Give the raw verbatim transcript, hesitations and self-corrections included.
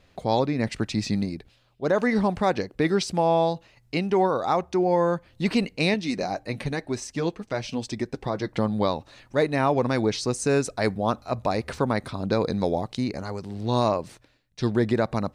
quality and expertise you need. Whatever your home project, big or small, indoor or outdoor, you can Angie that and connect with skilled professionals to get the project done well. Right now, one of my wish lists is I want a bike for my condo in Milwaukee, and I would love to rig it up on a